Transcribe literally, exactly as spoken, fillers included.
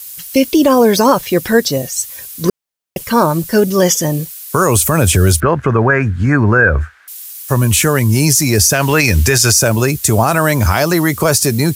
fifty dollars off your purchase. Bluenile dot com, code LISTEN. Burrow's furniture is built for the way you live. From ensuring easy assembly and disassembly to honoring highly requested new